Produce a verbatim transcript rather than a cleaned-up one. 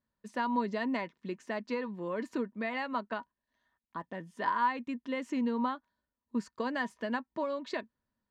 दिसा म्हज्या नॅटफ्लिक्साचेर व्हड सूट मेळ्ळ्या म्हाका. आतां जाय तितले सिनेमा हुस्को नासतना पळोवंक शक